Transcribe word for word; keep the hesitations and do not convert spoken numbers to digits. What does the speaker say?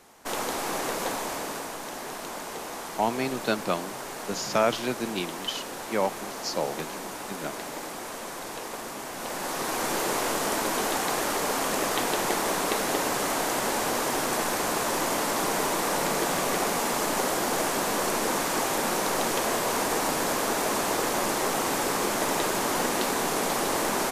Homem no tampão da sarja de Nimes e óculos de sol de visão.